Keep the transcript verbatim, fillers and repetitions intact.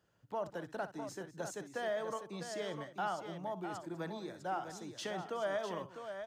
porta ritratti da sette euro insieme a un mobile scrivania da seicento euro